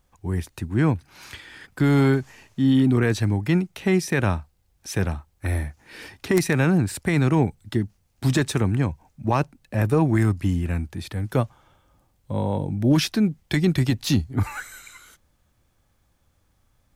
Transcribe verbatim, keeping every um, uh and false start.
오에스티고요. 그 이 노래 제목인 케이세라 세라. 예. 케이세라는 스페인어로 이렇게 부제처럼요. Whatever will be라는 뜻이라. 그러니까 어, 무엇이든 되긴 되겠지.